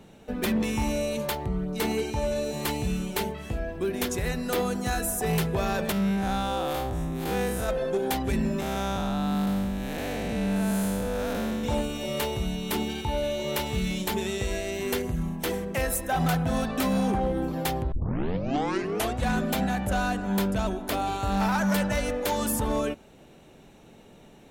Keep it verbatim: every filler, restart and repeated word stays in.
baby yeah, yeah. Buli cheno nyase kwabi abu kweni Esta madudu moja mina tano tauka arada ipuso